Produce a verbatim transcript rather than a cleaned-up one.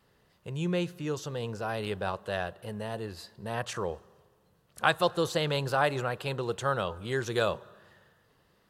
And you may feel some anxiety about that, and that is natural. I felt those same anxieties when I came to LeTourneau years ago.